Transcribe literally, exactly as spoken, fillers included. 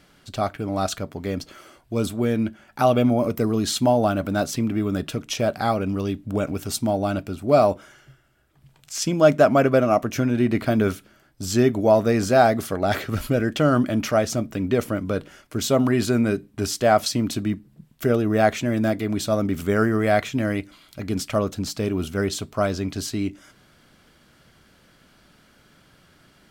to talk to in the last couple of games was when Alabama went with their really small lineup, and that seemed to be when they took Chet out and really went with a small lineup as well. It seemed like that might have been an opportunity to kind of zig while they zag, for lack of a better term, and try something different. But for some reason, the, the staff seemed to be fairly reactionary in that game. We saw them be very reactionary against Tarleton State. It was very surprising to see.